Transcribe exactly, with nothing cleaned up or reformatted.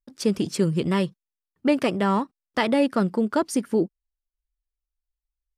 trên thị trường hiện nay. Bên cạnh đó, tại đây còn cung cấp dịch vụ